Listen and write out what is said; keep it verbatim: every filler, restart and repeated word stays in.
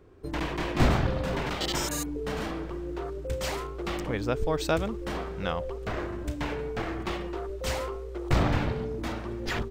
Wait, is that floor seven? No.